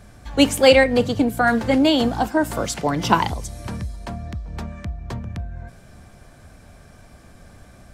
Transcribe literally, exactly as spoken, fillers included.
Weeks later, Nicki confirmed the name of her firstborn child.